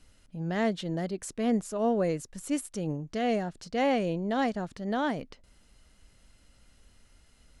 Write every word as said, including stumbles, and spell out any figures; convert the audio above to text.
Imagine that expense always persisting, day after day, night after night.